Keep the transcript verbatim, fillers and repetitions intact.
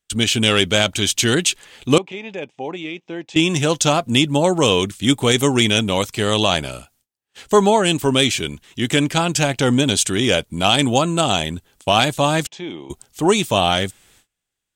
Missionary Baptist Church, located at forty-eight thirteen Hilltop Needmore Road, Fuquay-Varina, North Carolina. For more information, you can contact our ministry at nine one nine, five five two, three five